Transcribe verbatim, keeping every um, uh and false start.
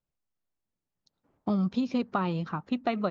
อ๋อ พี่เคยไปค่ะ พี่ไปบ่